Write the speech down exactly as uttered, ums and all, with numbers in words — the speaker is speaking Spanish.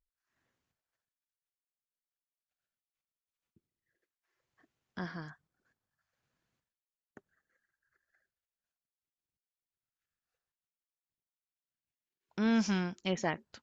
Ajá. Ujú, exacto.